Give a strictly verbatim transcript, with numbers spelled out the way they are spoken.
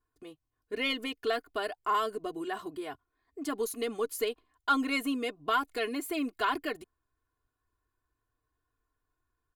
میں railway clerk پر آگ ببولا ہو گیا جب اس نے مجھ سے انگریزی میں بات کرنے سے انکار کر دیا۔